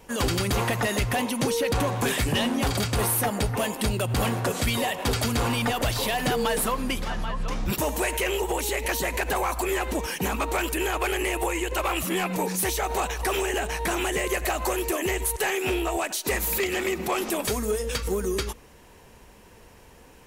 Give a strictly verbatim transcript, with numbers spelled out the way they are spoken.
Wenji katale kanji mushe tope Nanya kupesa mbupantunga ponto Pilato kunoni na bashala mazombi Mpopweke ngubo sheka sheka tawa kumyapo Namba pantu na bana nebo iyo taba mfunyapo Seshapa kamwela kamaleja kakonto Next time unga watch tefi na mi ponto Ulwe ulu